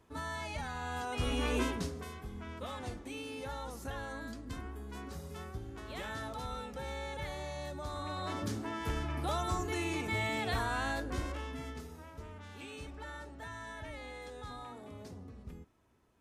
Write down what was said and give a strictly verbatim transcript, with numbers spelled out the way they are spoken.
Miami, con el tío Sam, ya volveremos con un dineral y plantaremos